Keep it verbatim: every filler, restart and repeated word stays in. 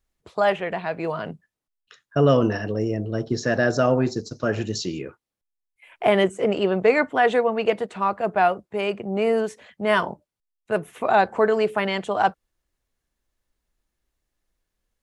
Pleasure to have you on. Hello, Natalie. And like you said, as always, it's a pleasure to see you. And it's an even bigger pleasure when we get to talk about big news. Now, the uh, quarterly financial update